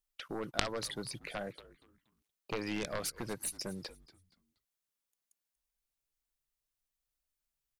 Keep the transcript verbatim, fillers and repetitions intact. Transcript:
hohen Arbeitslosigkeit, der sie ausgesetzt sind.